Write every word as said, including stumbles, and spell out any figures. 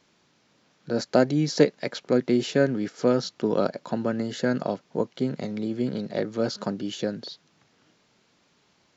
the study said exploitation refers to A combination of working and living in adverse conditions